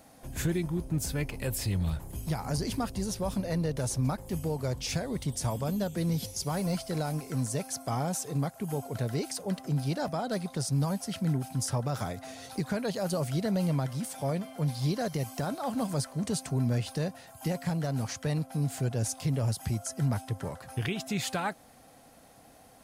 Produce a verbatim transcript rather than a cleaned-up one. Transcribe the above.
Für den guten Zweck, erzähl mal. Ja, also ich mache dieses Wochenende das Magdeburger Charity-Zaubern. Da bin ich zwei Nächte lang in sechs Bars in Magdeburg unterwegs und in jeder Bar, da gibt es neunzig Minuten Zauberei. Ihr könnt euch also auf jede Menge Magie freuen und jeder, der dann auch noch was Gutes tun möchte, der kann dann noch spenden für das Kinderhospiz in Magdeburg. Richtig stark.